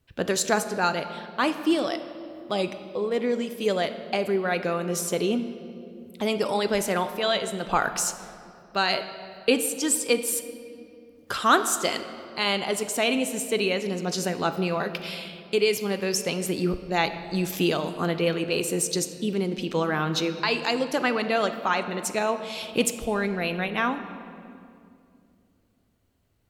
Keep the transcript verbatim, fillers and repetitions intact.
but they're stressed about it. I feel it, like literally feel it everywhere I go in this city. I think the only place I don't feel it is in the parks, but it's just, it's constant. And as exciting as the city is, and as much as I love New York, it is one of those things that you that you feel on a daily basis, just even in the people around you. I, I looked at my window like five minutes ago. It's pouring rain right now.